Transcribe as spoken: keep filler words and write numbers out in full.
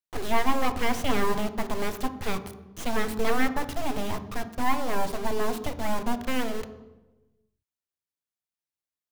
During the partiality for domestic pets, she lost no opportunity of procuring those of the most agreeable kind.